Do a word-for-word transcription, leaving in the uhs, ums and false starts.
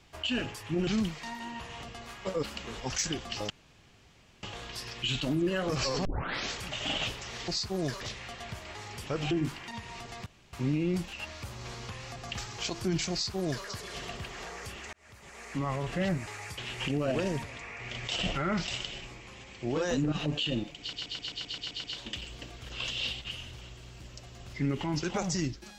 Bonjour. Je t'emmerde. Chanson. Fabien. Oui. Chante une chanson. Marocaine. Ouais. Ouais. Hein? Ouais. Marocaine. Tu me comptes? C'est parti.